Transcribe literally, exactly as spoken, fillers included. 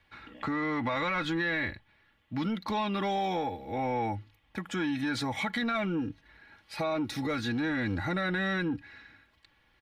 예. 그 마가라 중에 문건으로 어, 특조위기에서 확인한 사안 두 가지는 하나는